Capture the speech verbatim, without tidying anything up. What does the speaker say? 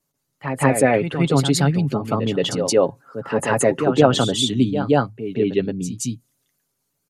他在推动这项运动方面的成就，和他在图表上的实力一样，被人们铭记。